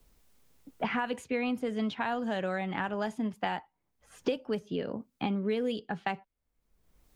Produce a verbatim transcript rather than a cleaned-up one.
have experiences in childhood or in adolescence that stick with you and really affect